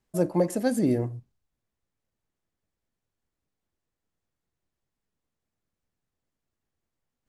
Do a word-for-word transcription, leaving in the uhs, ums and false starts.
Como é que você fazia?